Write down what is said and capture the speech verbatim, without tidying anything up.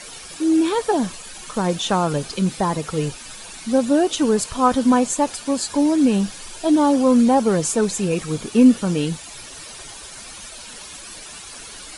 "Never!" cried Charlotte emphatically. "The virtuous part of my sex will scorn me, and I will never associate with infamy."